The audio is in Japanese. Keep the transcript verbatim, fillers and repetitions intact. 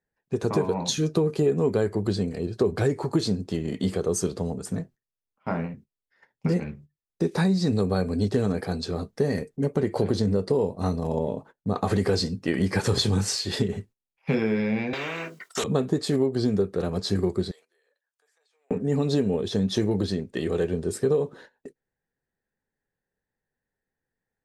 で、例えば中東系の外国人がいると、外国人っていう言い方をすると思うんですね。はい。で、で、タイ人の場合も似たような感じはあって、やっぱり黒人だと、はい、あの、まあ、アフリカ人っていう言い方をしますし、へー。まあ、で、中国人だったら、まあ、中国人。日本人も一緒に中国人って言われるんですけど、